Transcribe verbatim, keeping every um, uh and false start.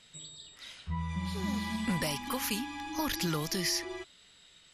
Bij koffie hoort Lotus.